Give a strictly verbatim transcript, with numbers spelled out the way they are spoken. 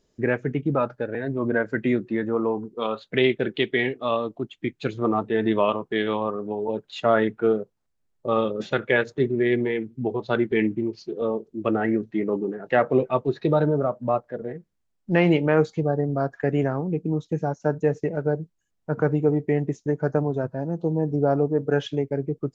Graffiti की बात कर रहे हैं, जो ग्रेफिटी होती है, जो लोग स्प्रे करके पेंट कुछ पिक्चर्स बनाते हैं दीवारों पे, और वो अच्छा एक सरकास्टिक वे में बहुत सारी पेंटिंग्स बनाई होती है लोगों ने। क्या आप आप उसके बारे में बात बात कर रहे हैं? नहीं नहीं, मैं उसके बारे में बात कर ही रहा हूँ, लेकिन उसके साथ साथ जैसे अगर कभी कभी पेंट स्प्रे खत्म हो जाता है ना, तो मैं दीवारों पे ब्रश लेकर के खुद